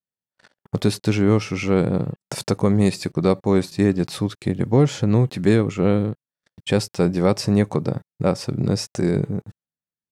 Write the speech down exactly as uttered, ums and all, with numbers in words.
Вот если ты живешь уже в таком месте, куда поезд едет сутки или больше, ну, тебе уже часто деваться некуда, да, особенно если ты